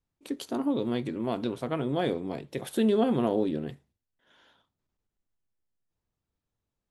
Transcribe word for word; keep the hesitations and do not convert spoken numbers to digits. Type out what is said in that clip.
今日北の方がうまいけど、まあでも魚うまいはうまい。てか普通にうまいものは多いよね。